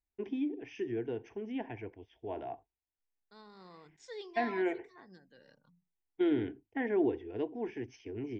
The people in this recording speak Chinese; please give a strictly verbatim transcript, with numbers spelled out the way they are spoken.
整体视觉的冲击还是不错的。嗯，这应该要去但是，看的，对。嗯，但是我觉得故事情节